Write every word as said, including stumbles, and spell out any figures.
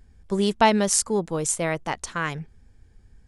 believed by most schoolboys there at that time.